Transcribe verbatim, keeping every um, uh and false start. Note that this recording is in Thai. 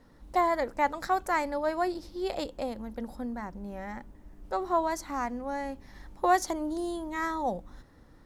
แกแต่แกต้องเข้าใจนะเว้ยว่าที่ไอเอกมันเป็นคนแบบเนี้ยก็เพราะว่าฉันเว้ยเพราะว่าฉันงี่เง่า